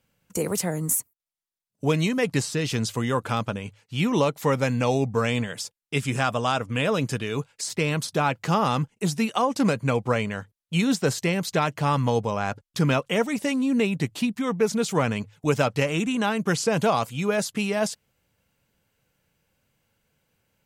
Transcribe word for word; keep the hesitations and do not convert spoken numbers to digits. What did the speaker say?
Day returns. When you make decisions for your company, you look for the no-brainers. If you have a lot of mailing to do, Stamps dot com is the ultimate no-brainer. Use the Stamps dot com mobile app to mail everything you need to keep your business running with up to eighty-nine percent off U S P S.